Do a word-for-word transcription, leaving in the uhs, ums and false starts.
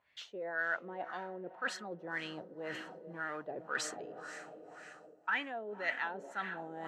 share my own personal journey with neurodiversity. I know that as someone